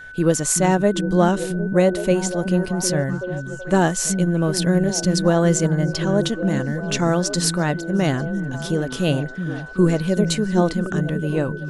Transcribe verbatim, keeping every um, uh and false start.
He was a savage, bluff, red-faced looking concern. Thus, in the most earnest as well as in an intelligent manner, Charles described the man, Aquila Cain, who had hitherto held him under the yoke.